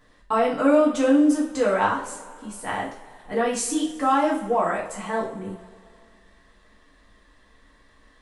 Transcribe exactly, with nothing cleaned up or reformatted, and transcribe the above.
I am Earl Jones of Duras, he said, and I seek Guy of Warwick to help me.